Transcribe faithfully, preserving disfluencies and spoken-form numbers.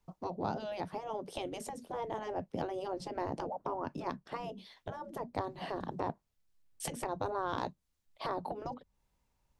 บอกว่าเอออยากให้เราเขียน business plan อะไรแบบอะไรอย่างเงี้ยก่อนใช่ไหมแต่ว่าตองอะอยากให้เริ่มจากการหาแบบศึกษาตลาดหากลุ่มลูก